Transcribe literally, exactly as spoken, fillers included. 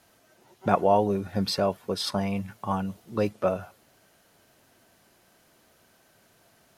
Matwalu himself was slain on Lakeba.